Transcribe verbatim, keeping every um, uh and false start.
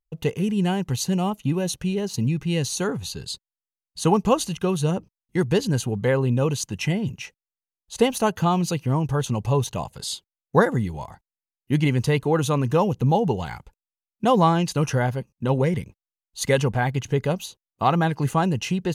up to eighty-nine percent off U S P S and U P S services. So when postage goes up, your business will barely notice the change. Stamps dot com is like your own personal post office, wherever you are. You can even take orders on the go with the mobile app. No lines, no traffic, no waiting. Schedule package pickups, automatically find the cheapest